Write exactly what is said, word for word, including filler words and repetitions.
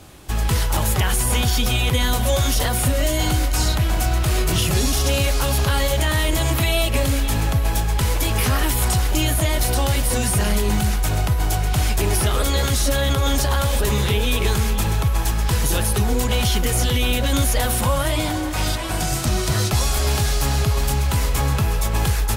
auf dass sich jeder Wunsch erfüllt. Ich wünsch dir auf all deinen Wegen die Kraft, dir selbst treu zu sein. Im Sonnenschein und auch im Regen sollst du dich des Lebens erfreuen.